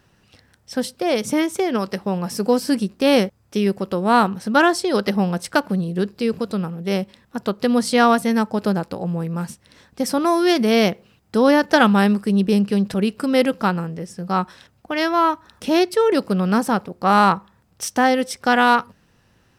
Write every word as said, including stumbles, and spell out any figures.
そして先生のお手本がすごすぎてっていうことは素晴らしいお手本が近くにいるっていうことなので、まあ、とっても幸せなことだと思います。で、その上でどうやったら前向きに勉強に取り組めるかなんですが、これは傾聴力のなさとか伝える力、